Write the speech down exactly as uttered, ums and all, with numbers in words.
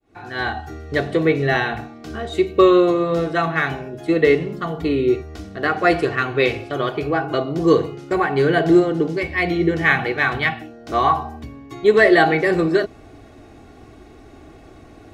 là nhập cho mình là à, shipper giao hàng chưa đến, xong thì đã quay chở hàng về, sau đó thì các bạn bấm gửi. Các bạn nhớ là đưa đúng cái i đê đơn hàng đấy vào nhé. Đó, như vậy là mình đã hướng dẫn